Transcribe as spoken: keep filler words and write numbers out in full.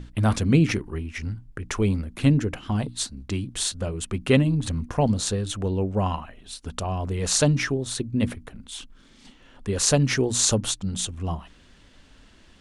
In that immediate region, between the kindred heights and deeps, those beginnings and promises will arise that are the essential significance, the essential substance of life.